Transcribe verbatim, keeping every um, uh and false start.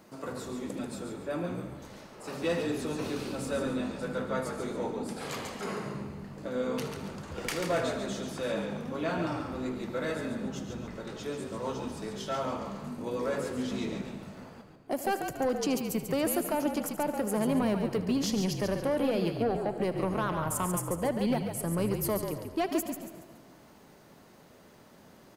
Працюють над цією темою. Це п'ять відсотків населення Закарпатської області. Ви бачите, що це Поляна, Великий Березень, Буччин, Перечин, Сторожниця, Іршава, Воловець, Міжгір'я. Ефект по очистці тиси, кажуть експерти, взагалі має бути більше, ніж територія, яку охоплює програма, а саме складе біля семи відсотків. Якість